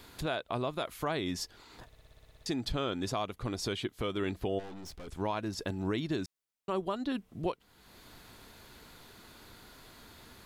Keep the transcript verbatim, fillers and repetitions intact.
that. I love that phrase. In turn, this art of connoisseurship further informs both writers and readers. I wondered what